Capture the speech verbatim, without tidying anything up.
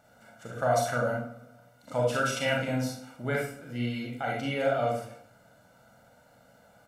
for the Cross Current called Church Champions, with the idea of